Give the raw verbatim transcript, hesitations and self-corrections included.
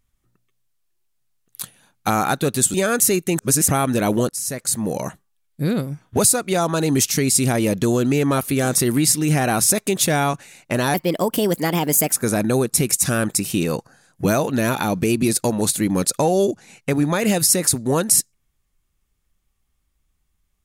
Uh, I thought this Beyonce thing was this problem that I want sex more. Ooh. What's up, y'all? My name is Tracy. How y'all doing? Me and my fiance recently had our second child, and I've been okay with not having sex because I know it takes time to heal. Well, now our baby is almost three months old, and we might have sex once